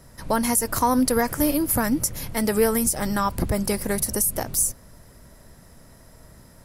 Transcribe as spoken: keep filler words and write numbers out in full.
One has a column directly in front, and the railings are not perpendicular to the steps.